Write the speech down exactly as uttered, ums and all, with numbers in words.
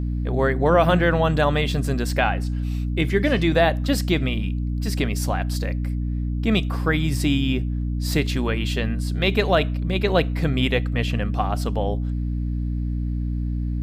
We're, we're one hundred and one Dalmatians in disguise. If you're gonna do that, just give me, just give me slapstick. Give me crazy situations. Make it like, make it like comedic Mission Impossible.